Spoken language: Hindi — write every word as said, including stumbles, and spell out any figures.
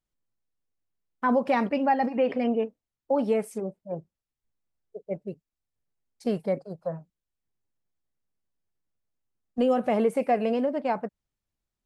हाँ वो कैंपिंग वाला भी देख लेंगे। ओ यस यस यस। ठीक है ठीक। ठीक है ठीक है। नहीं और पहले से कर लेंगे ना तो क्या पता